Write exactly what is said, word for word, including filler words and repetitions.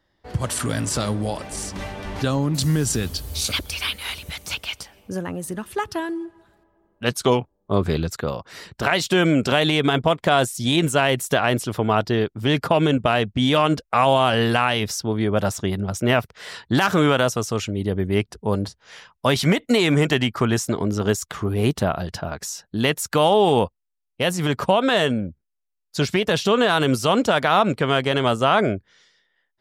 Podfluencer Awards. Don't miss it. Schnapp dir dein Early Bird Ticket, solange sie noch flattern. Let's go. Okay, let's go. Drei Stimmen, drei Leben, ein Podcast jenseits der Einzelformate. Willkommen bei Beyond Our Lives, wo wir über das reden, was nervt, lachen über das, was Social Media bewegt und euch mitnehmen hinter die Kulissen unseres Creator-Alltags. Let's go. Herzlich willkommen zu später Stunde an einem Sonntagabend, können wir gerne mal sagen.